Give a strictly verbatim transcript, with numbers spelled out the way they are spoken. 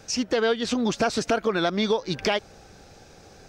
Sí te veo y es un gustazo estar con el amigo Ikai.